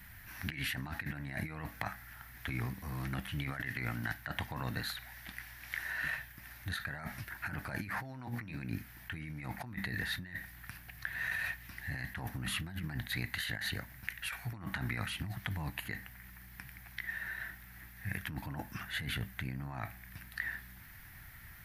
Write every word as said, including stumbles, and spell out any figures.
ギリシャ、マケドニア、ヨーロッパという後に言われるようになったところです。ですからはるか違法の国々という意味を込めてですね、えー、遠くの島々に告げて知らせよ、諸国の民は主の言葉を聞け。いつもこの聖書っていうのは